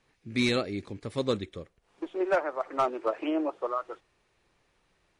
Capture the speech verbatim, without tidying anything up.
برأيكم. تفضل دكتور. بسم الله الرحمن الرحيم والصلاة والسلام